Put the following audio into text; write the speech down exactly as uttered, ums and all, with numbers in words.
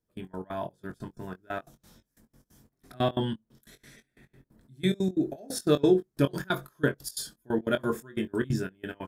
Morales or something like that. Um, you also don't have crypts for whatever friggin' reason. You know,